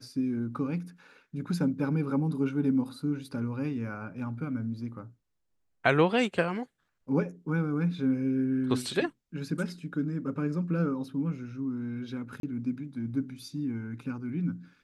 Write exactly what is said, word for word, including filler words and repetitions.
assez euh, correct. Du coup, ça me permet vraiment de rejouer les morceaux juste à l'oreille et, à- et un peu à m'amuser, quoi. À l'oreille, carrément? Ouais, ouais, ouais, ouais. Trop Je, je, stylé. je sais pas si tu connais. Bah, par exemple, là, en ce moment, je joue. Euh, j'ai appris le début de Debussy, euh, Clair de Lune.